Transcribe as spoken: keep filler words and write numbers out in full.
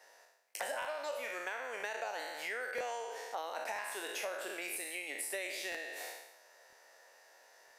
I don't know if you remember, we met about a year ago. Uh, I pastor the church that meets in Union Station.